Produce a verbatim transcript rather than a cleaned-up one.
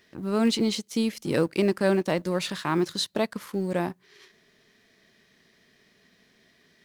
Een bewonersinitiatief die ook in de coronatijd door is gegaan met gesprekken voeren.